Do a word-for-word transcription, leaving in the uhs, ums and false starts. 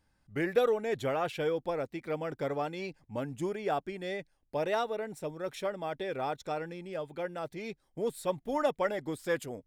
બિલ્ડરોને જળાશયો પર અતિક્રમણ કરવાની મંજૂરી આપીને પર્યાવરણ સંરક્ષણ માટે રાજકારણીની અવગણનાથી હું સંપૂર્ણપણે ગુસ્સે છું.